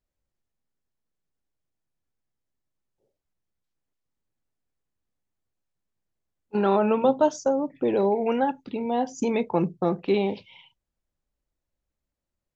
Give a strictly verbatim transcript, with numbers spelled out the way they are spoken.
No, no me ha pasado, pero una prima sí me contó que